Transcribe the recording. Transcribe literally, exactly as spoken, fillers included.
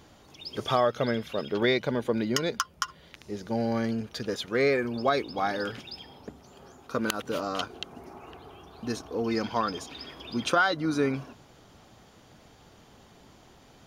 the power coming from the red coming from the unit is going to this red and white wire coming out the uh, this O E M harness. We tried using